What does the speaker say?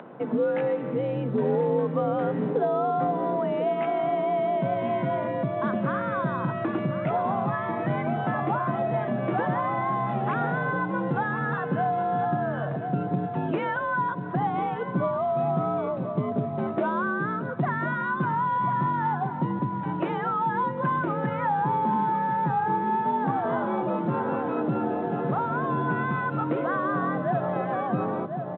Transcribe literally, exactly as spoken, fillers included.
Birthdays overflowing. Aha! Oh, I lift my voice and cry, Abba Father, you are faithful. Strong tower, you are glorious. Oh, Abba Father.